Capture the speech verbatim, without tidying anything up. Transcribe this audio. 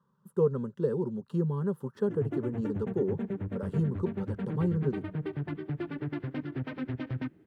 டோர்னமெண்ட்ல ஒரு முக்கியமான food shot அடிக்க வேண்டியிருந்தப்போ ரஹீமுக்கு பதட்டமா இருந்தது.